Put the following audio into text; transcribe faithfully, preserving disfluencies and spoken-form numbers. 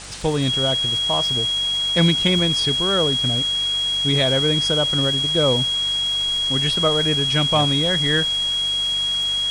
as fully interactive as possible. And we came in super early tonight. We had everything set up and ready to go. We're just about ready to jump on the air here.